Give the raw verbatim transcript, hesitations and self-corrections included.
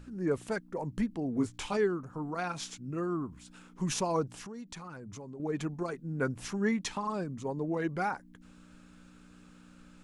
the effect on people with tired, harassed nerves who saw it three times on the way to Brighton and three times on the way back.